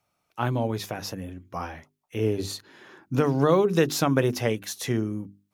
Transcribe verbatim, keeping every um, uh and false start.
I'm always fascinated by is the road that somebody takes to